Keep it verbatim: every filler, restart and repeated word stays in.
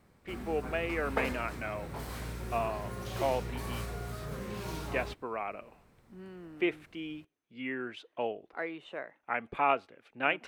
people may or may not know, um, called the Eagles. Desperado. Mm. fifty years old. Are you sure? I'm positive. nineteen